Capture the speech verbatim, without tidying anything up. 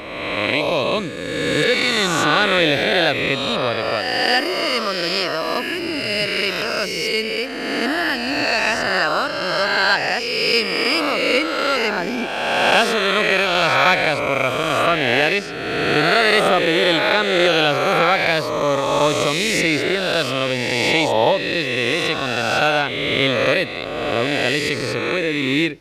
Caso de no querer las vacas por razones familiares, tendrá derecho a pedir el cambio de las doce vacas por ocho mil seiscientos noventa y seis botes de leche condensada El Torete, la única leche que se puede diluir